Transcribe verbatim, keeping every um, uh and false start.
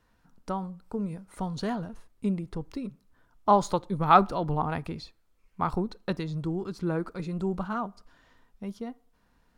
dan kom je vanzelf in die top tien. Als dat überhaupt al belangrijk is. Maar goed, het is een doel. Het is leuk als je een doel behaalt. Weet je?